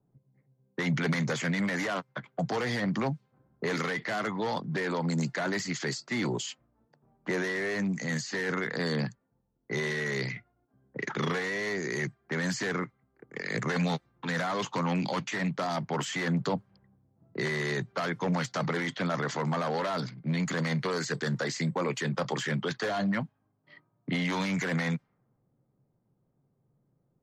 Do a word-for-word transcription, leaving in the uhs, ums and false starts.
de implementación inmediata, como por ejemplo el recargo de dominicales y festivos, que deben eh, ser eh, eh, re, eh, deben ser eh, remunerados con un ochenta por ciento, eh, tal como está previsto en la reforma laboral, un incremento del setenta y cinco al ochenta por ciento este año y un incremento